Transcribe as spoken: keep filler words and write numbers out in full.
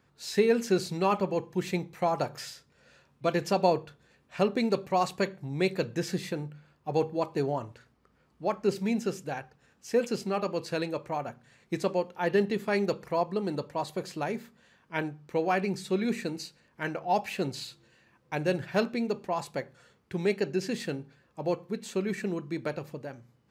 Sales is not about pushing products, but it's about helping the prospect make a decision about what they want. What this means is that sales is not about selling a product. It's about identifying the problem in the prospect's life and providing solutions and options, and then helping the prospect to make a decision about which solution would be better for them.